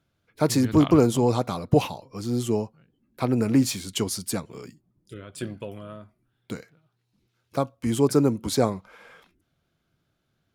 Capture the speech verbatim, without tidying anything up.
他其实不不能说他打得不好，而是说他的能力其实就是这样而已。对啊，紧绷啊。对，他比如说真的不像